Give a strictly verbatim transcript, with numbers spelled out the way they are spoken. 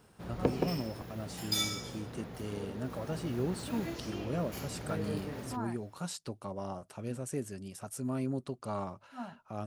なんか今のお話聞いてて、なんか私、幼少期、親は確かにそうはい。いうお菓子とかは食べさせずに、さつまいもとか、はい。あ